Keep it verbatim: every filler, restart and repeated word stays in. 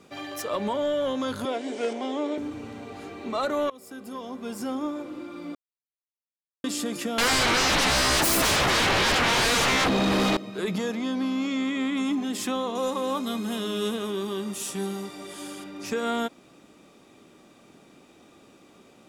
تمام قلب من مرا صدا بزن شکن به گریه می نشانم امشب که